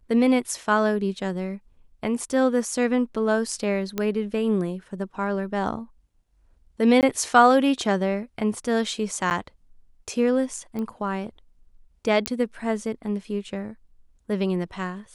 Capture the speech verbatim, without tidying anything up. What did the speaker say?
The minutes followed each other, and still the servant below stairs waited vainly for the parlor bell. The minutes followed each other, and still she sat, tearless and quiet, dead to the present and the future, living in the past.